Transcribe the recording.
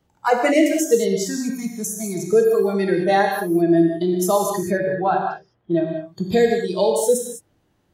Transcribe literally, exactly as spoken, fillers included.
I've been interested in, should we think this thing is good for women or bad for women, and it's always compared to what? You know, compared to the old system.